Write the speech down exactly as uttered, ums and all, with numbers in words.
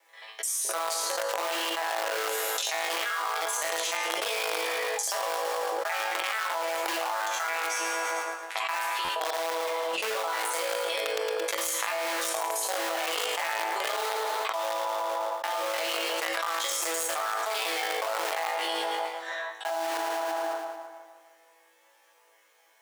So we are churning out, it's a trending. So right now we are trying to have people utilize it in this highly responsible way that will help elevate the consciousness of our planet, whether that be um,